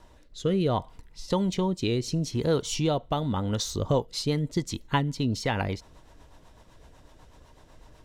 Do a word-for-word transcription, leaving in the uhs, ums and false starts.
所以哦，中秋节星期二需要帮忙的时候，先自己安静下来。